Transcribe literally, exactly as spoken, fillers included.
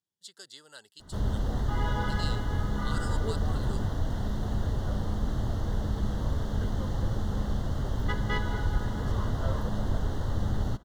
సామాజిక జీవనానికి చిహ్నం. ఇది ఆరవ పాఠంలో